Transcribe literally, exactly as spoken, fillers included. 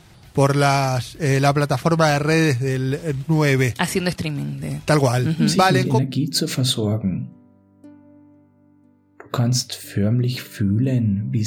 por las eh, la plataforma de redes del nueve. Haciendo streaming. De... Tal cual. Uh-huh. Vale. Mit Energie zu versorgen. Du kannst förmlich fühlen, wie